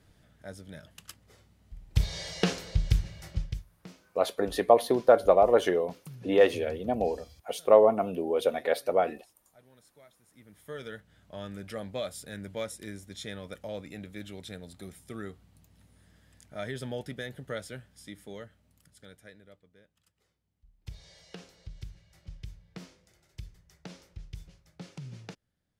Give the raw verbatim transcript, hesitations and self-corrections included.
as of now. Les principals ciutats de la regió, Lieja i Namur, es troben ambdues en aquesta vall. I'd want to squash this even further on the drum bus, and the bus is the channel that all the individual channels go through. Uh, here's a multi-band compressor, C four. It's going to tighten it up a bit.